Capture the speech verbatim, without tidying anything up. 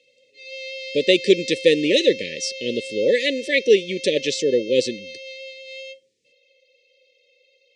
But they couldn't defend the other guys on the floor, and frankly, Utah just sort of wasn't